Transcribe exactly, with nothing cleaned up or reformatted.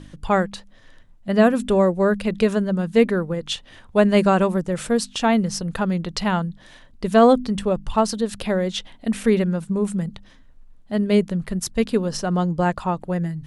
apart, and out-of-door work had given them a vigor which, when they got over their first shyness on coming to town, developed into a positive carriage and freedom of movement, and made them conspicuous among Black Hawk women.